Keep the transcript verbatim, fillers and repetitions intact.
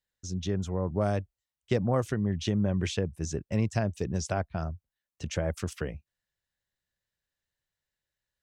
and gyms worldwide. Get more from your gym membership. Visit anytime fitness dot com to try it for free.